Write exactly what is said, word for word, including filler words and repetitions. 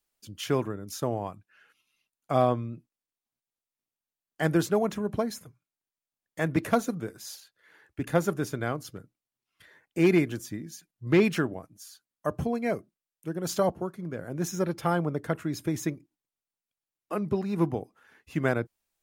and children and so on. Um, and there's no one to replace them. And because of this, because of this announcement, aid agencies, major ones, are pulling out. They're going to stop working there. And this is at a time when the country is facing unbelievable humanitarian